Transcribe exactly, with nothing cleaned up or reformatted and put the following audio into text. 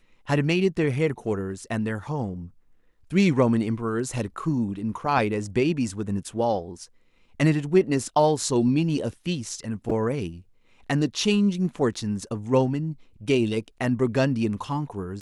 had made it their headquarters and their home. Three Roman emperors had cooed and cried as babies within its walls, and it had witnessed also many a feast and foray, and the changing fortunes of Roman, Gallic, and Burgundian conquerors